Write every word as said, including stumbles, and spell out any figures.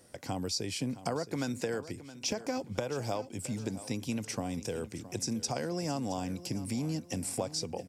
a conversation, I recommend therapy. Check out BetterHelp if you've been thinking of trying therapy. It's entirely online, convenient, and flexible.